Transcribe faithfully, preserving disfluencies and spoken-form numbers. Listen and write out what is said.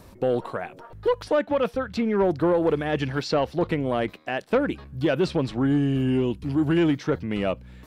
Bullcrap. Looks like what a thirteen-year-old girl would imagine herself looking like at thirty. Yeah, this one's real, really tripping me up.